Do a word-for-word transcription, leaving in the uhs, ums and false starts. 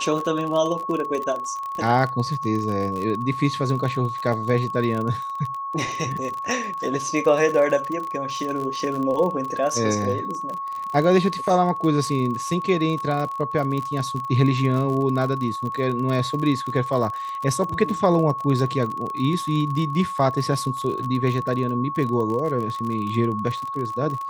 cachorro também é uma loucura, coitados. Ah, com certeza. É difícil fazer um cachorro ficar vegetariano. Eles ficam ao redor da pia, porque é um cheiro, cheiro novo, entre aspas, é. pra eles, né? Agora deixa eu te falar uma coisa, assim, sem querer entrar propriamente em assunto de religião ou nada disso, não, quero, não é sobre isso que eu quero falar. É só porque tu falou uma coisa aqui, isso, e de, de fato esse assunto de vegetariano me pegou agora, assim, me gerou bastante curiosidade.